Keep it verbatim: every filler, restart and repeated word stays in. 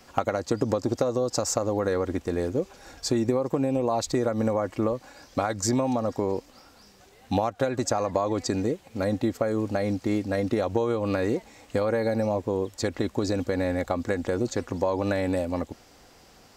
అక్కడ చెట్టు బతుకుతుందో చస్తుందో కూడా ఎవరికి తెలియదు. సో ఇది వరకు నేను లాస్ట్ ఇయర్ అమ్మిన వాటిలో మ్యాక్సిమం మనకు మార్టాలిటీ చాలా బాగా వచ్చింది. Ninety five ninety ninety above ఉన్నాయి. ఎవరే కానీ మాకు చెట్లు ఎక్కువ చనిపోయినాయనే కంప్లైంట్ లేదు. చెట్లు బాగున్నాయనే మనకు